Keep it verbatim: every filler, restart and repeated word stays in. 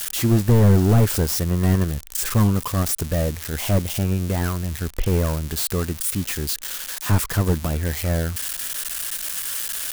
She was there, lifeless and inanimate, thrown across the bed, her head hanging down and her pale and distorted features half covered by her hair.